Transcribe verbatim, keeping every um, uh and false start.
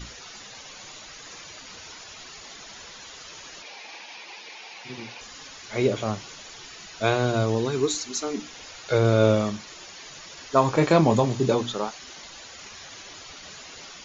مم. حقيقة فعلا. آه والله بص مثلا، آه لا هو كده كده الموضوع مفيد قوي بصراحة.